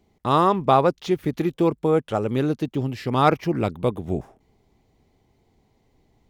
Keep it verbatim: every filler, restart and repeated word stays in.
عام باوٕت چھِ فِطری طور پٲٹھۍ رلہٕ مِلہِ تہٕ تِہُنٛد شُمار چھُ لَگ بَگ وُہ۔